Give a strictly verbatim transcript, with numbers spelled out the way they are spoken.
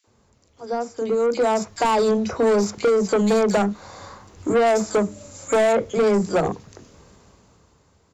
Das流点大音图 space made rest phrase